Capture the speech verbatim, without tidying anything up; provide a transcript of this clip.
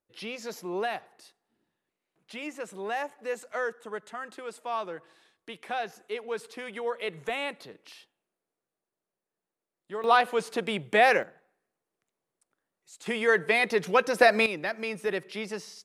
Jesus left. Jesus left this earth to return to his Father because it was to your advantage. Your life was to be better. It's to your advantage. What does that mean? That means that if Jesus